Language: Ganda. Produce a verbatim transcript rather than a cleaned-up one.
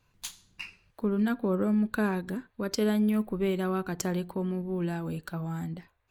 Ku lunaku olw'omukaaga watera nnyo okubeerawo akatale k'omubuulao e Kawanda.